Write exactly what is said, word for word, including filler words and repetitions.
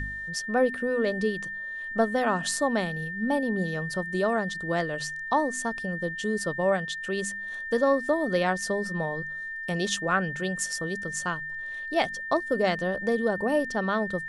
Very cruel indeed, but there are so many, many millions of the orange dwellers, all sucking the juice of orange trees, that although they are so small, and each one drinks so little sap, yet altogether they do a great amount of